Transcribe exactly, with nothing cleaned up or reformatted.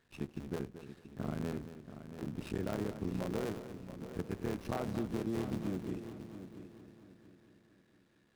şekilde yani, yani bir şeyler yapılmalı. P T T sadece geriye gidiyor değil.